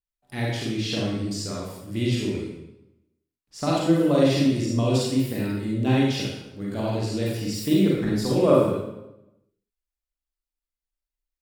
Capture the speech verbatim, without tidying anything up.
actually showing himself visually. Such revelation is mostly found in nature, where God has left his fingerprints all over.